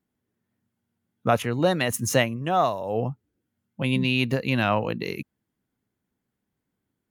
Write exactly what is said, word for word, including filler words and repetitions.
about your limits and saying no when you need, you know,